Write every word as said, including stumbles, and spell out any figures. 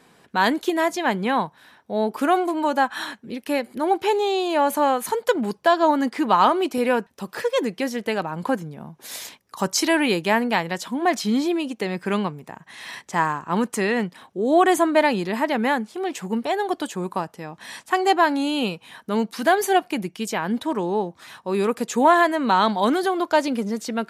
많긴 하지만요. 어, 그런 분보다 이렇게 너무 팬이어서 선뜻 못 다가오는 그 마음이 되려 더 크게 느껴질 때가 많거든요. 거칠어로 얘기하는 게 아니라 정말 진심이기 때문에 그런 겁니다. 자, 아무튼 오래 선배랑 일을 하려면 힘을 조금 빼는 것도 좋을 것 같아요. 상대방이 너무 부담스럽게 느끼지 않도록 어, 이렇게 좋아하는 마음 어느 정도까지는 괜찮지만